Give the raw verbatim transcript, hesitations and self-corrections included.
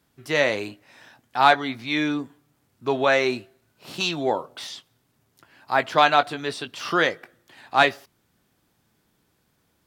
day, I review the way He works. I try not to miss a trick. I